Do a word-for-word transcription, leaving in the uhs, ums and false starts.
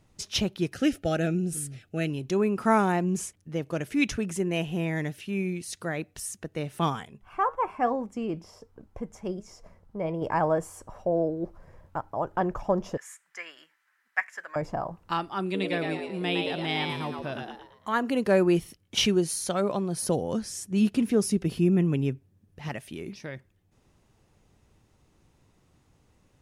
check your cliff bottoms mm. when you're doing crimes. They've got a few twigs in their hair and a few scrapes, but they're fine. How the hell did petite Nanny Alice haul uh, unconscious Dee back to the motel? Um, I'm going to go with made a man help her. I'm going to go with she was so on the sauce that you can feel superhuman when you've had a few. True.